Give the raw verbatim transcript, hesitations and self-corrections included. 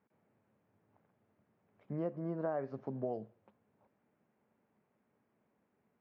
Нет, мне не нравится футбол.